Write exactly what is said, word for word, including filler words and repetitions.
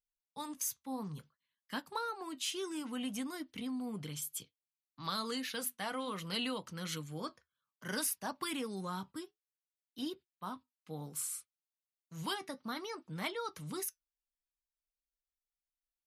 Он вспомнил, как мама учила его ледяной премудрости. Малыш осторожно лег на живот, растопырил лапы и пополз. В этот момент на лед выскочил